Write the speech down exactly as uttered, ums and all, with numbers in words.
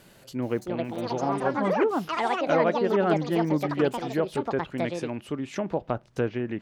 Qui nous répond: «Bonjour André. Bonjour. Alors acquérir un bien immobilier à plusieurs peut être une excellente solution pour partager les